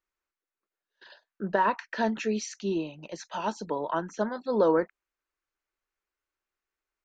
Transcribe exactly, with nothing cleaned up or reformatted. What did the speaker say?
Backcountry skiing is possible on some of the lower